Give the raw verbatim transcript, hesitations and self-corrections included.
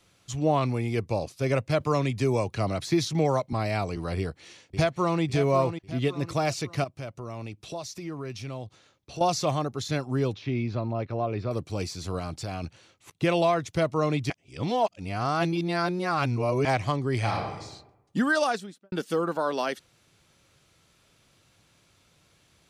one when you get both. They got a pepperoni duo coming up. See, this is more up my alley right here. Pepperoni duo. Pepperoni, You're getting the classic pepperoni. cup pepperoni plus the original plus one hundred percent real cheese, unlike a lot of these other places around town. Get a large pepperoni duo at Hungry Howie's. You realize we spend a third of our life